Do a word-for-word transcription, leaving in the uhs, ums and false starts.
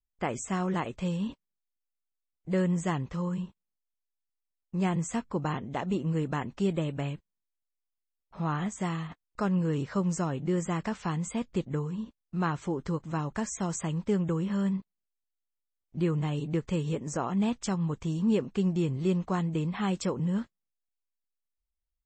Tại sao lại thế? Đơn giản thôi. Nhan sắc của bạn đã bị người bạn kia đè bẹp. Hóa ra, con người không giỏi đưa ra các phán xét tuyệt đối, mà phụ thuộc vào các so sánh tương đối hơn. Điều này được thể hiện rõ nét trong một thí nghiệm kinh điển liên quan đến hai chậu nước.